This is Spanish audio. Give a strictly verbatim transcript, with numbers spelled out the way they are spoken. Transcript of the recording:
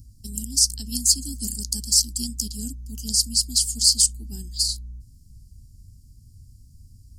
Las españolas habían sido derrotadas el día anterior por las mismas fuerzas cubanas.